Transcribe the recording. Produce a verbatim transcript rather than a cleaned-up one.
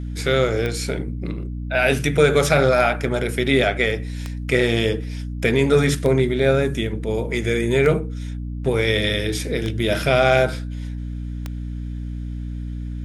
Eso es eh, el tipo de cosas a la que me refería, que, que teniendo disponibilidad de tiempo y de dinero, pues el viajar